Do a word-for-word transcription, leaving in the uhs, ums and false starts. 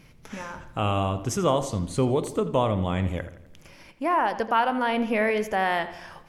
Yeah. Uh, this is awesome. So what's the bottom line here? Yeah, the bottom line here is that